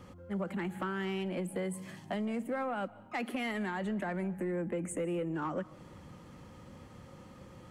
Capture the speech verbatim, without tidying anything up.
And what can I find? Is this a new throw up? I can't imagine driving through a big city and not look